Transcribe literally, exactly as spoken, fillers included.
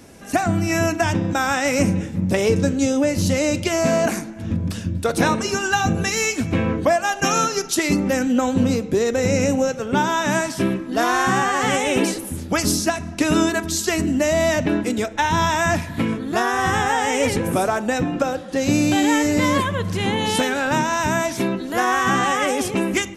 Tell you that my faith in you is shaking. Don't tell me you love me when I know you're cheating on me, baby, with the lies, lies. Wish I could have seen it in your eyes, lies, but I never did. But I never did. Say lies, lies.